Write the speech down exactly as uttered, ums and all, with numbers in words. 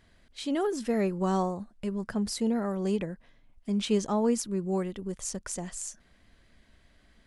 She knows very well it will come sooner or later, and she is always rewarded with success.